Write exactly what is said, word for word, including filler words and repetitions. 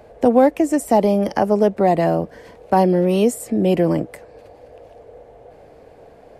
The work is a setting of a libretto by Maurice Maeterlinck.